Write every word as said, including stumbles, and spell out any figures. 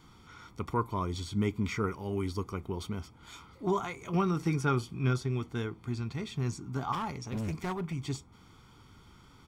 the poor quality, just making sure it always looked like Will Smith. Well, I, one of the things I was noticing with the presentation is the eyes. I mm. think that would be just